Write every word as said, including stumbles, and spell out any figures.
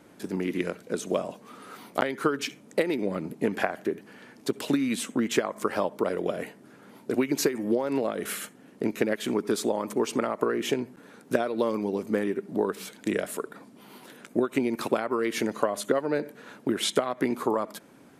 to the media as well. I encourage anyone impacted to please reach out for help right away. If we can save one life in connection with this law enforcement operation, that alone will have made it worth the effort. Working in collaboration across government, we are stopping corrupt